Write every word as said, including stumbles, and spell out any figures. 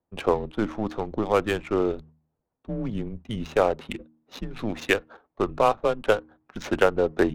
城最初曾规划建设都营地下铁新宿线本八幡站至此站的北